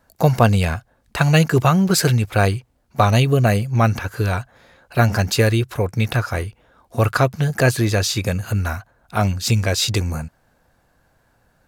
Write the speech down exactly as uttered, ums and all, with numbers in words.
कम्पानिया थांनाय गोबां बोसोरनिफ्राय बानायबोनाय मानथाखोआ रांखान्थियारि फ्रडनि थाखाय हरखाबनो गाज्रि जासिगोन होन्ना आं जिंगा सिदोंमोन।